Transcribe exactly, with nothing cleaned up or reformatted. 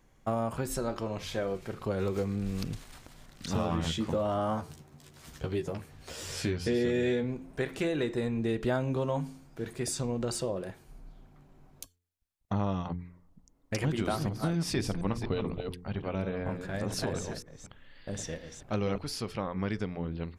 Uh, questa la conoscevo, per quello che mh, sono ah, riuscito ecco. a... capito? Sì, sì, e, sì. Perché le tende piangono? Perché sono da sole. Ah, hai capito? Ah, eh, sì, servono sì, a quello, a riparare okay, dal sole. Eh sì, eh sì, eh sì. Allora, questo fra marito e moglie.